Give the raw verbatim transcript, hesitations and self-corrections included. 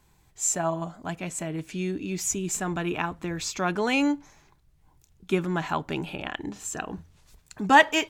So, like I said, if you, you see somebody out there struggling, give them a helping hand. So, but it